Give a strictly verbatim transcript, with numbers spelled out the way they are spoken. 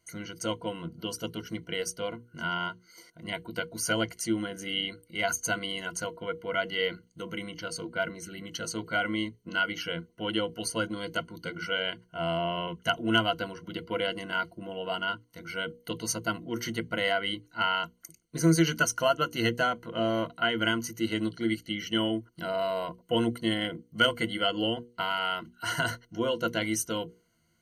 myslím, že celkom dostatočný priestor na nejakú takú selekciu medzi jazdcami na celkové porade, dobrými časovkármi, zlými časovkármi. Navyše pôjde o poslednú etapu, takže uh, tá únava tam už bude poriadne naakumulovaná, takže toto sa tam určite prejaví a myslím si, že tá skladba tých etáp uh, aj v rámci tých jednotlivých týždňov uh, ponúkne veľké divadlo a Vuelta takisto